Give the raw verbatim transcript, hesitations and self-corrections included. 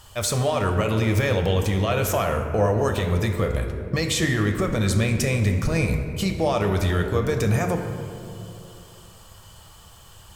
Have some water readily available if you light a fire or are working with equipment. Make sure your equipment is maintained and clean. Keep water with your equipment and have a